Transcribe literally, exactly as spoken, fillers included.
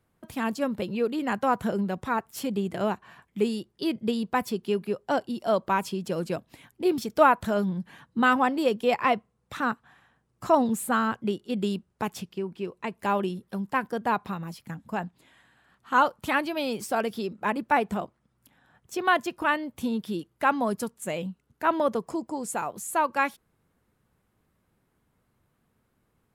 听众朋友，你若住桃园，就拍七二就好啊，二一二八七九九二一二八七九九。你毋是住桃园，麻烦你会记爱拍空三二一二八七九九，爱交你用大哥大拍嘛是同款。好，听众们刷入去，把你拜托。即马即款天气感冒足侪，感冒就酷酷嗽，嗽甲。